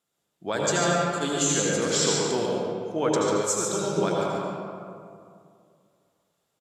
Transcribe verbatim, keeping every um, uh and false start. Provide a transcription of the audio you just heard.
玩家可以选择手动或者自动换挡。